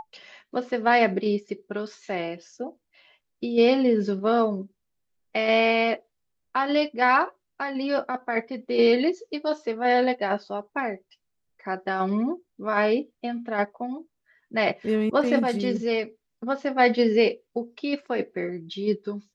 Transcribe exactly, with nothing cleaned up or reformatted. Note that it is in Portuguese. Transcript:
Você vai abrir esse processo e eles vão é, alegar ali a parte deles e você vai alegar a sua parte. Cada um vai entrar com, né? Eu Você vai entendi. dizer, você vai dizer o que foi perdido,